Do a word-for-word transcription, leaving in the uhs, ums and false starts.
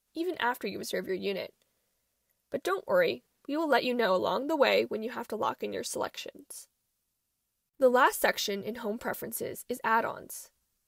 even after you reserve your unit. But don't worry, we will let you know along the way when you have to lock in your selections. The last section in Home Preferences is add-ons.